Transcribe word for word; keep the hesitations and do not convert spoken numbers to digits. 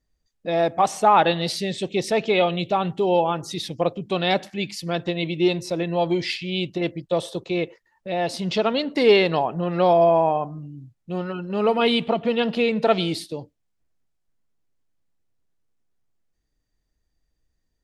Eh, passare, nel senso che sai che ogni tanto, anzi soprattutto Netflix, mette in evidenza le nuove uscite piuttosto che, eh, sinceramente no, non l'ho non, non l'ho mai proprio neanche intravisto.